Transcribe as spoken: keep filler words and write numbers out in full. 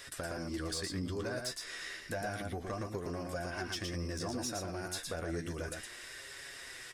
و میراث این دولت در بحران کرونا و همچنین نظام سلامت برای دولت.